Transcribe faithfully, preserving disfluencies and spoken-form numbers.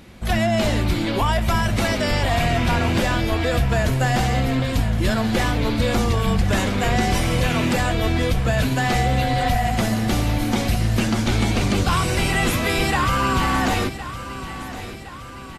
Che mi vuoi far credere, ma non piango più per te, io non piango più per te, io non piango più per te.